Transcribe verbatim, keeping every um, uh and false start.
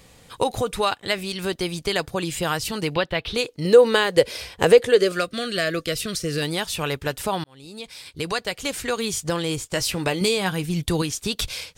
Au Crotoy, la ville veut éviter la prolifération des boîtes à clés nomades. Avec le développement de la location saisonnière sur les plateformes en ligne, les boîtes à clés fleurissent dans les stations balnéaires et villes touristiques.